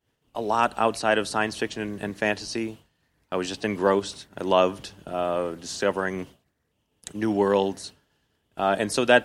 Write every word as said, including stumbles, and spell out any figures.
a lot outside of science fiction and fantasy. I was just engrossed. I loved uh, discovering new worlds. Uh, and so that